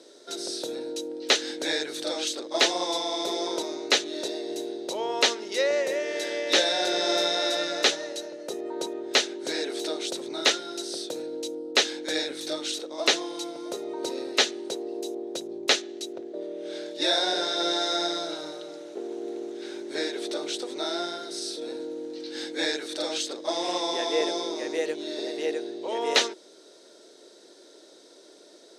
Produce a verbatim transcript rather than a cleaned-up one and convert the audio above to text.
Верю в то, что он есть. Он есть. Я верю в то, что в нас. Верю в то, что он есть. Я верю в то, что в нас. Верю в то, что он. Я верю, я верю, я верю, я верю.